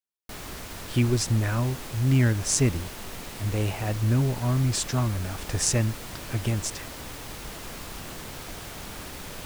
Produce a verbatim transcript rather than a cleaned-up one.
He was now near the city, and they had no army strong enough to send against him.